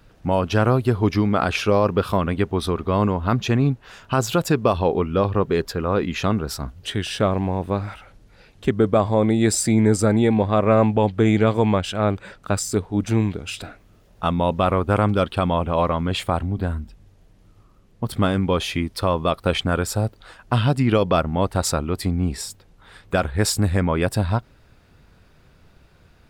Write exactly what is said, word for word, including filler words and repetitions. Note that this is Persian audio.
ماجرای هجوم اشرار به خانه بزرگان و همچنین حضرت بهاءالله را به اطلاع ایشان رساند. چه شرم‌آور که به بهانه سینه زنی محرم با بیرق و مشعل قصد هجوم داشتند. اما برادرم در کمال آرامش فرمودند مطمئن باشید تا وقتش نرسد احدی را بر ما تسلطی نیست. در حصن حمایت حق